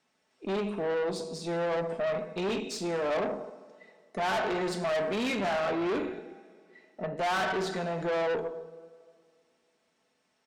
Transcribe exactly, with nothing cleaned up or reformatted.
equals zero point eight zero. That is my B value, and that is going to go